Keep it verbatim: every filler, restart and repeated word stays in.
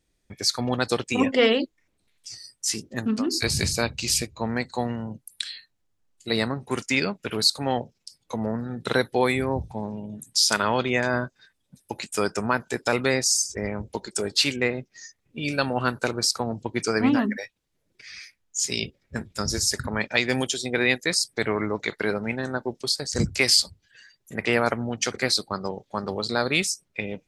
Es como una tortilla. Ok. Sí, Ujú. entonces esta aquí se come con, le llaman curtido, pero es como, como un repollo con zanahoria, un poquito de tomate tal vez, eh, un poquito de chile y la mojan tal vez con un poquito de Mm, vinagre. Sí, entonces se come, hay de muchos ingredientes, pero lo que predomina en la pupusa es el queso. Tiene que llevar mucho queso. Cuando, cuando vos la abrís, eh,